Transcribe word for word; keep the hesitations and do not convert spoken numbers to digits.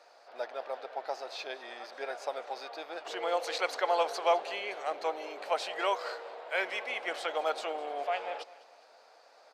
Tak naprawdę pokazać się i zbierać same pozytywy. Przyjmujący Ślepska Malów Suwałki, Antoni Kwasi-Groch, M V P pierwszego meczu. Fajne